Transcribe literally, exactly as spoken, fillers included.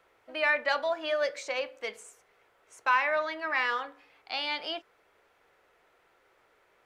Be our double helix shape that's spiraling around, and each